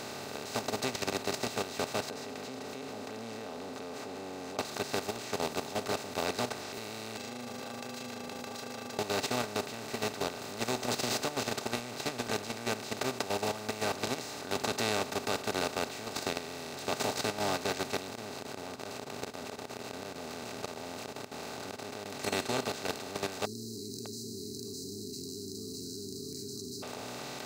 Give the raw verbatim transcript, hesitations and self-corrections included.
sans compter que je l'ai testé sur des surfaces assez vides et en plein hiver, donc il faut voir ce que ça vaut sur de grands plafonds par exemple. Et un petit dans cette interrogation, elle n'obtient qu'une étoile. Niveau consistance, j'ai trouvé utile de la diluer un petit peu pour avoir une meilleure glisse. Le côté un peu pâteux de la peinture, c'est pas forcément un gage de qualité, mais c'est toujours un cas sur les peintures professionnelles, donc je ne suis pas vraiment sûr. Une étoile parce que la tournure est